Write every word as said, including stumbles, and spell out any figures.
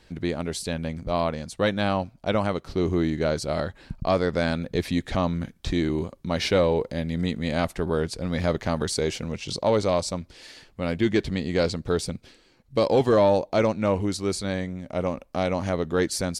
to be understanding the audience. Right now, I don't have a clue who you guys are, other than if you come to my show and you meet me afterwards and we have a conversation, which is always awesome when I do get to meet you guys in person. But overall, I don't know who's listening. I don't I don't have a great sense